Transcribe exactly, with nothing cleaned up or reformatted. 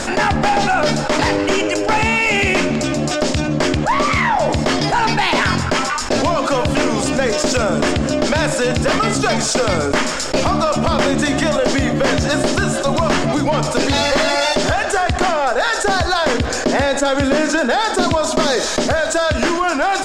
Now, brothers, I need to break. Wow! Come down. World confused nations, massive demonstrations. Hunger, poverty, killing, revenge. Is this the world we want to be in? Anti-God, anti-life, anti-religion, anti-what's right, anti-human, anti